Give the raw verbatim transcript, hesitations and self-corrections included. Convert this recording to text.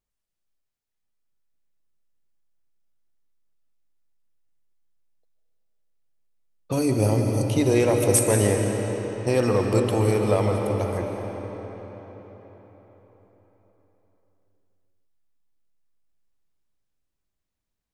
طيب يا عم، اكيد هيلعب في اسبانيا. هي اللي ربته وهي اللي عملت كل حاجه.